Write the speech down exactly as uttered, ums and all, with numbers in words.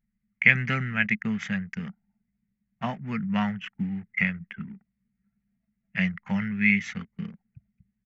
Camden Medical Center, Outward Bound School Camp two, and Conway Circle.